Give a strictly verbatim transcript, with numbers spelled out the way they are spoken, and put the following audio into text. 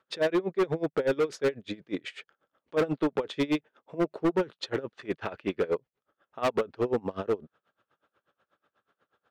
વિચાર્યું કે હું પહેલો સેટ જીતીશ, પરંતુ પછી હું ખૂબ જ ઝડપથી થાકી ગયો. આ બધો મારો